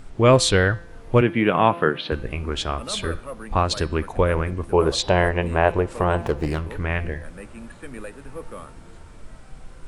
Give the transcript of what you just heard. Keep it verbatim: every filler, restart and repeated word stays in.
"Well, sir, what have you to offer?" said the English officer, positively quailing before the stern and manly front of the young commander.